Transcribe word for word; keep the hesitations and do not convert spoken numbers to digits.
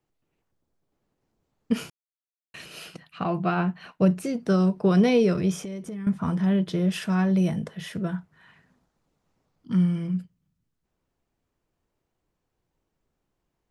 好吧，我记得国内有一些健身房，它是直接刷脸的，是吧？嗯，